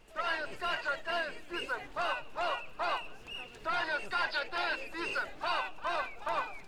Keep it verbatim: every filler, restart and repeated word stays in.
Tańec, skacze, ten z pisem, hop, hop, hop. Tańec, skacze, ten z pisem, hop, hop, hop.